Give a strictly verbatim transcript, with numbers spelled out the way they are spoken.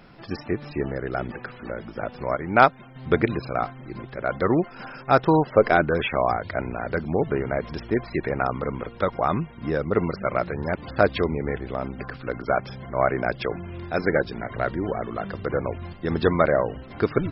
ስቴትስ የሜሪላንድ ክፍለ ግዛት ነዋሪና በግል ስራ የሚተዳደሩ አቶ ፈቃደ ሸዋቀና ደግሞ በዩናይትድ ስቴትስ የጤና ምርምር ተቋም የምርምር ሰራተኛ እሳቸውም የሜሪላንድ ክፍለ ግዛት ነዋሪ ናቸው። አዘጋጅና አቅራቢው አሉላ ከበደ ነው። የመጀመሪያው ክፍል